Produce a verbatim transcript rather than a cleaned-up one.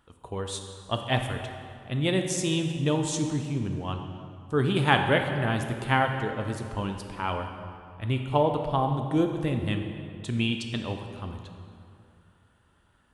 of course, of effort, and yet it seemed no superhuman one, for he had recognized the character of his opponent's power, and he called upon the good within him to meet and overcome it.